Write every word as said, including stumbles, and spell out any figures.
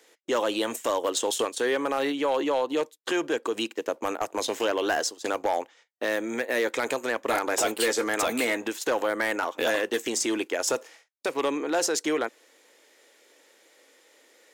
göra jämförelser och sånt. Så jag menar, jag, jag, jag tror böcker är viktigt att man, att man som förälder läser för sina barn. Eh, jag klankar inte ner på det andra, ja, inte det jag menar, men du förstår vad jag menar. Ja. Eh, det finns olika. Så att, så får de läsa i skolan.